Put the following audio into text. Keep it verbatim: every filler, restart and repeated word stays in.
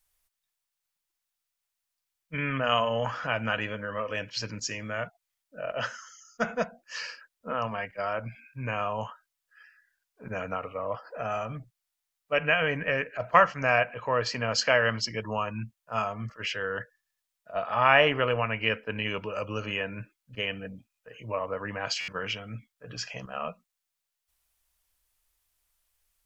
No, I'm not even remotely interested in seeing that. Uh, oh my God, no, no, not at all. Um, but no, I mean, it, apart from that, of course, you know, Skyrim is a good one, um, for sure. Uh, I really want to get the new Obl- Oblivion game, that, well, the remastered version that just came out.